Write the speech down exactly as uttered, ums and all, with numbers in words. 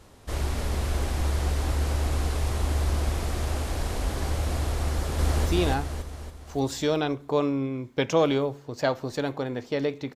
Funcionan con petróleo, o sea, funcionan con energía eléctrica.